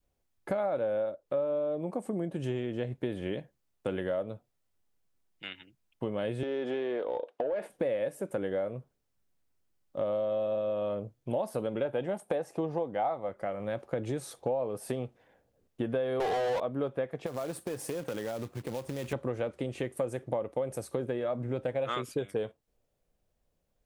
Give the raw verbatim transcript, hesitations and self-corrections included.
Cara, ah, nunca fui muito de, de R P G, tá ligado? Uhum. Fui mais de, de- ou ou F P S, tá ligado? Ah, nossa, eu lembrei até de um F P S que eu jogava, cara, na época de escola, assim. E daí eu- a biblioteca tinha vários P C, tá ligado? Porque volta e meia tinha projeto que a gente tinha que fazer com PowerPoint, essas coisas, daí a biblioteca era Ah, cheia de sim. P C.